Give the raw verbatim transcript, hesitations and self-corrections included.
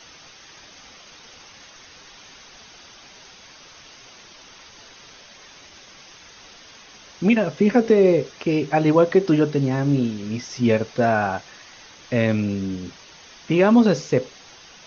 Mira, fíjate que al igual que tú, yo tenía mi, mi cierta, em, digamos,